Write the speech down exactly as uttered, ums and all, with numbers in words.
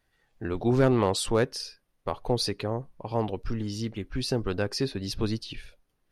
Le Gouvernement souhaite, par conséquent, rendre plus lisible et plus simple d'accès ce dispositif.